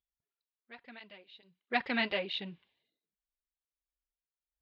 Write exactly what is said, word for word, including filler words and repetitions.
Recommendation. Recommendation.